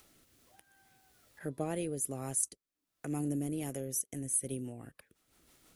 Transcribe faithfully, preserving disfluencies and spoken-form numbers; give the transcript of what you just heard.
Her body was lost among the many others in the city morgue.